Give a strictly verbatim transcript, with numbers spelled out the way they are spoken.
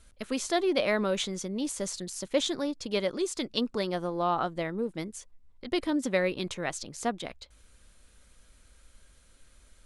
If we study the air motions in these systems sufficiently to get at least an inkling of the law of their movements, it becomes a very interesting subject.